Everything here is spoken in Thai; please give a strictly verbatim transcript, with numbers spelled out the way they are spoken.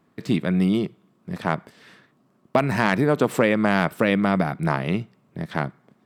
narrative อันนี้นะครับปัญหาที่เราจะเฟรมมาเฟรมมาแบบไหนนะครับ